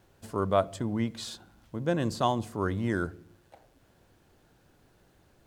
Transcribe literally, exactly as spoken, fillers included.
for about two weeks. We've been in Psalms for a year.